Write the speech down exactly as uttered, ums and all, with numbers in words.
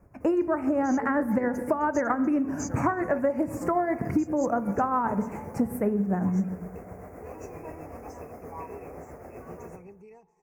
Abraham as their father, on being part of the historic people of God to save them.